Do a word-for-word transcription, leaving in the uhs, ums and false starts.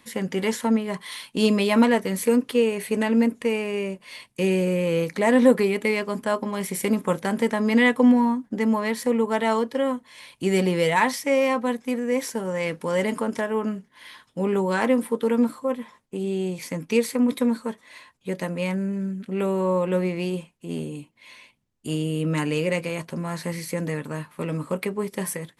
sentir eso, amiga. Y me llama la atención que finalmente, eh, claro, lo que yo te había contado como decisión importante también era como de moverse de un lugar a otro y de liberarse a partir de eso, de poder encontrar un, un lugar, un futuro mejor y sentirse mucho mejor. Yo también lo, lo viví y, y me alegra que hayas tomado esa decisión, de verdad. Fue lo mejor que pudiste hacer.